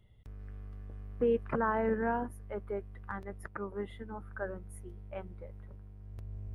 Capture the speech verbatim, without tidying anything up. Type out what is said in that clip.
Petlyura's edict and its provision of currency ended.